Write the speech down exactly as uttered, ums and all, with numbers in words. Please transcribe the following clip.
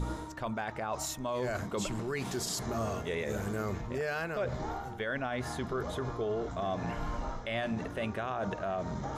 It's come back out, smoke. Yeah, go back. Reeked of smoke. Yeah, yeah, yeah. I know. Yeah, yeah I know. But very nice, super, super cool. Um, and thank God, um,